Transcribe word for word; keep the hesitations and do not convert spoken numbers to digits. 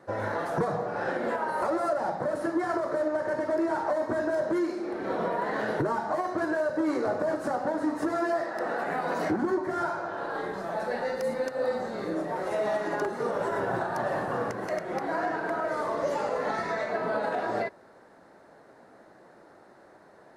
Allora proseguiamo con la categoria Open B. La Open B, la terza posizione, Luca